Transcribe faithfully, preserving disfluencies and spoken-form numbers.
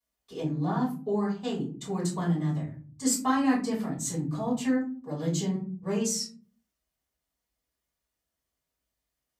in love or hate towards one another, despite our difference in culture, religion, race,